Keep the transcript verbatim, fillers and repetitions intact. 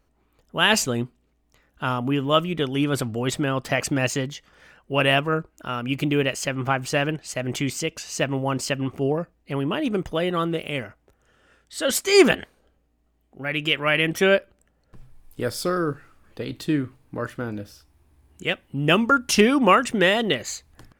Lastly, um, we'd love you to leave us a voicemail, text message, whatever. Um, you can do it at seven five seven, seven two six, seven one seven four, and we might even play it on the air. So, Steven, ready to get right into it? Yes, sir. Day two, March Madness. Yep, number two, March Madness.